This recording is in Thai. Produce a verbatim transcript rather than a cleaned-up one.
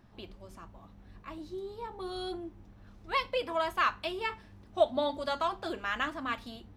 ปิดโทรศัพท์เหรอไอ้เหี้ยมึงแม่งปิดโทรศัพท์ไอ้เหี้ยหกโมงกูจะต้องตื่นมานั่งสมาธิ